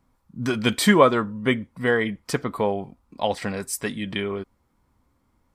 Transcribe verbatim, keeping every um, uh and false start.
the the two other big, very typical alternates that you do